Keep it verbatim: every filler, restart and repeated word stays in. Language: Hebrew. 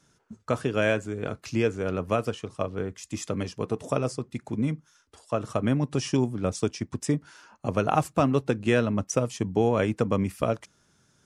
כך ייראה הכלי הזה על הוואזה שלך, וכשתשתמש בו, אתה תוכל לעשות תיקונים, תוכל לחמם אותו שוב, לעשות שיפוצים, אבל אף פעם לא תגיע למצב שבו היית במפעל,